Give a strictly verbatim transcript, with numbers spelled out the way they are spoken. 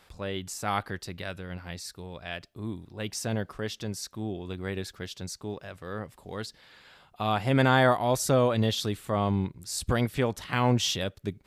played soccer together in high school at ooh Lake Center Christian School, the greatest Christian school ever, of course. Uh, him and I are also initially from Springfield Township, the